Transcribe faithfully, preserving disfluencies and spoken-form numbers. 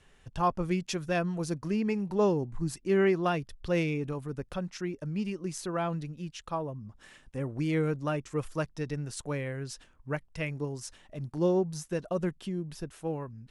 Atop of each of them was a gleaming globe whose eerie light played over the country immediately surrounding each column, their weird light reflected in the squares, rectangles, and globes that other cubes had formed.